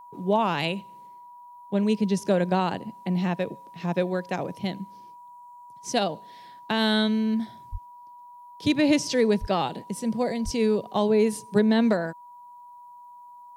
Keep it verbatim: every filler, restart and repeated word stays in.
why when we could just go to God and have it have it worked out with him. So, um, keep a history with God. It's important to always remember